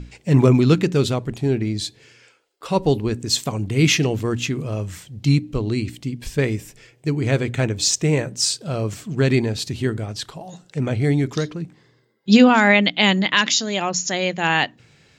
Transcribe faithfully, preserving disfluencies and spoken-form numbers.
And when we look at those opportunities, coupled with this foundational virtue of deep belief, deep faith, that we have a kind of stance of readiness to hear God's call. Am I hearing you correctly? You are. And, and actually, I'll say that